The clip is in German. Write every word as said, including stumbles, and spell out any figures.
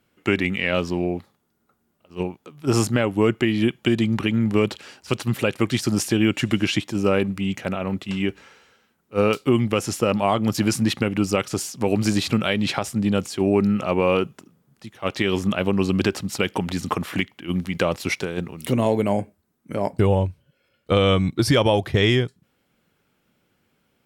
Building eher so, also dass es mehr Worldbuilding bringen wird. Es wird dann vielleicht wirklich so eine stereotype Geschichte sein, wie, keine Ahnung, die äh, irgendwas ist da im Argen und sie wissen nicht mehr, wie du sagst, dass, warum sie sich nun eigentlich hassen, die Nationen, aber die Charaktere sind einfach nur so Mittel zum Zweck, um diesen Konflikt irgendwie darzustellen. Und genau, genau. Ja. Ja. Ähm, ist ja aber okay.